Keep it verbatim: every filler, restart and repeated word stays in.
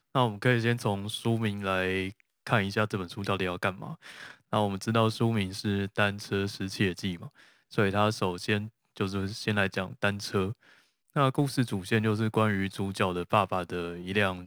那我们可以先从书名来看一下这本书到底要干嘛。那我们知道书名是《单车失窃记》嘛，所以它首先就是先来讲单车。那故事主线就是关于主角的爸爸的一辆